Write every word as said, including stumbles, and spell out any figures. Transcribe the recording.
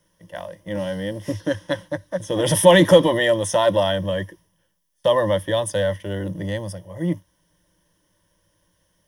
in Cali. You know what I mean? So there's a funny clip of me on the sideline, like, Summer, my fiance, after the game was like, what are you